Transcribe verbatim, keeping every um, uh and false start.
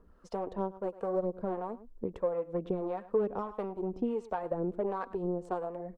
"Don't talk like the Little Colonel," retorted Virginia, who had often been teased by them for not being a Southerner.